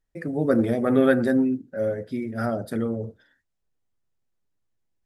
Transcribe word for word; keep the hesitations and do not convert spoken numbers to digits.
एक वो बन गया है मनोरंजन, अ, कि हाँ चलो।